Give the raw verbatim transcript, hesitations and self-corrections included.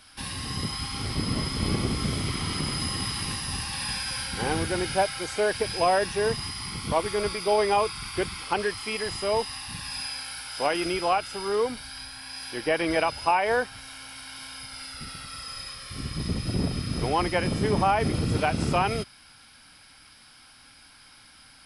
And we're going to cut the circuit larger. Probably going to be going out a good hundred feet or so. That's why you need lots of room. You're getting it up higher. Don't want to get it too high because of that sun.